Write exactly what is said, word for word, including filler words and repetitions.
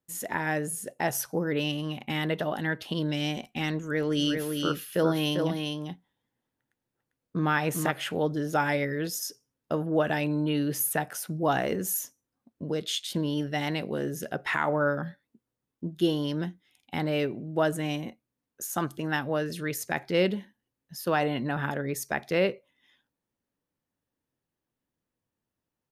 as escorting and adult entertainment and really really fulfilling fulfilling my my sexual desires of what I knew sex was, which to me then it was a power game and it wasn't something that was respected. So I didn't know how to respect it.